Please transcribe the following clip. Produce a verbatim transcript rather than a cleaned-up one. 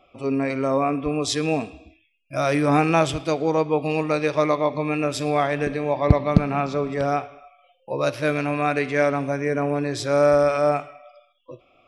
إلا وأنتم مسلمون يا أيها الناس اتقوا ربكم الذي خلقكم من نفس واحدة وخلق منها زوجها وبث منهما رجالا كثيرا ونساء